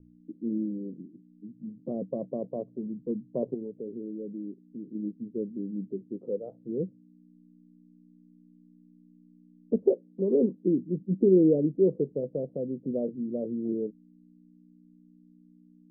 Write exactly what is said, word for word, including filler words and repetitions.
pa pa pa pa pa pou longtemps il y a des épisodes de huit secrets hein parce que moi-même c'est une réalité en fait ça ça ça dit que la vie la vie